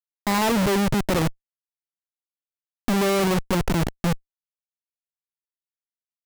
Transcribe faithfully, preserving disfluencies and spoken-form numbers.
al veintitrés.